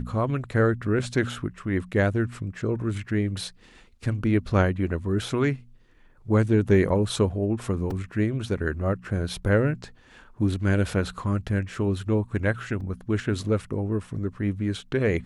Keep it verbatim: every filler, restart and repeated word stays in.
common characteristics which we have gathered from children's dreams can be applied universally, whether they also hold for those dreams that are not transparent, whose manifest content shows no connection with wishes left over from the previous day.